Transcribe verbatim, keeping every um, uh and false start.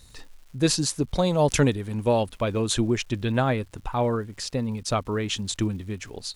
This is the plain alternative involved by those who wish to deny it the power of extending its operations to individuals.